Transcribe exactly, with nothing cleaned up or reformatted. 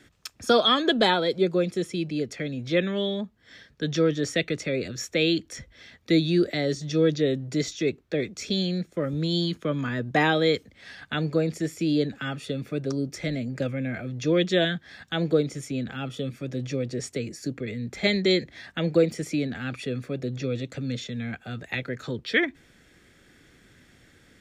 So on the ballot, you're going to see the Attorney General, the Georgia Secretary of State, the U S Georgia District thirteen. For me, for my ballot, I'm going to see an option for the Lieutenant Governor of Georgia. I'm going to see an option for the Georgia State Superintendent. I'm going to see an option for the Georgia Commissioner of Agriculture.